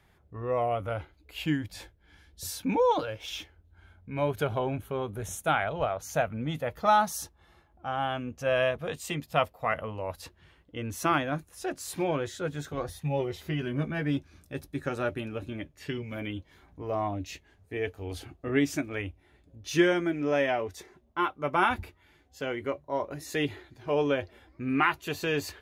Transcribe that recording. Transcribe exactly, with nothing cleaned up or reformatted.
rather cute, smallish motorhome for this style, well, seven meter class, and uh, but it seems to have quite a lot inside. I said smallish, so I just got a smallish feeling, but maybe it's because I've been looking at too many large vehicles recently. German layout at the back, so you got, oh, see all the mattresses